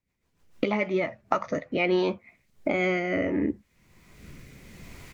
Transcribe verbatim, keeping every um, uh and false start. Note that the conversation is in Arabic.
الهادية اكتر يعني. آم،